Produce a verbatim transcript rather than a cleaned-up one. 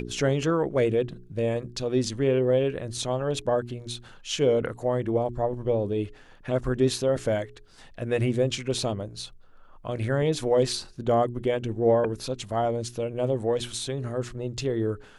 The stranger waited, then, till these reiterated and sonorous barkings should, according to all probability, have produced their effect, and then he ventured a summons. On hearing his voice, the dog began to roar with such violence that another voice was soon heard from the interior,